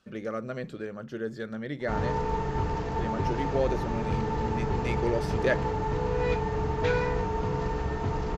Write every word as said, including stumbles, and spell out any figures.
replica l'andamento delle maggiori aziende americane, le maggiori quote sono nei, nei, nei colossi tech.